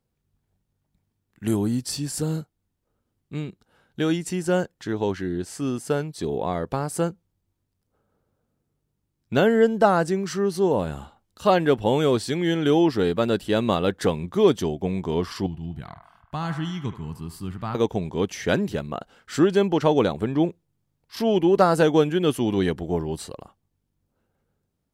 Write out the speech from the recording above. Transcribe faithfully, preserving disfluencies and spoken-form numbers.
六一七三，嗯，六一七三之后是四三九二八三。男人大惊失色呀，看着朋友行云流水般的填满了整个九宫格数独表，八十一个格子，四十八个空格全填满，时间不超过两分钟。数独大赛冠军的速度也不过如此了。